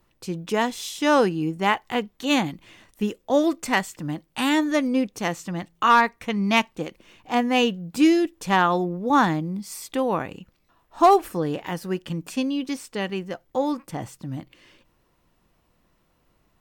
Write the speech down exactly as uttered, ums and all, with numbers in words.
to just show you that, again, the Old Testament and the New Testament are connected, and they do tell one story. Hopefully, as we continue to study the Old Testament,